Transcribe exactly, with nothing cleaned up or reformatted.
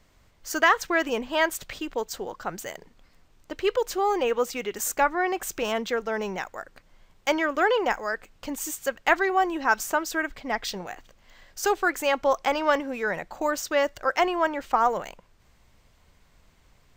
So that's where the Enhanced People tool comes in. The People tool enables you to discover and expand your learning network. And your learning network consists of everyone you have some sort of connection with. So for example, anyone who you're in a course with or anyone you're following.